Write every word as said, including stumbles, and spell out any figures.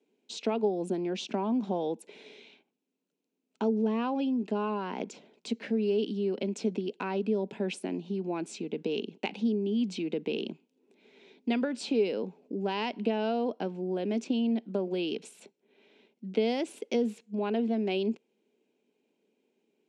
struggles and your strongholds. Allowing God to create you into the ideal person He wants you to be, that He needs you to be. Number two, let go of limiting beliefs. This is one of the main